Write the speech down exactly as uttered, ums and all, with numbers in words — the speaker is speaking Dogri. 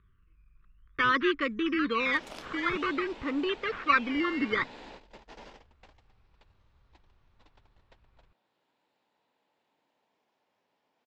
ताजी कड्डी दी रोह सोए दे दिन ठंडी ते स्वादली होंदी है।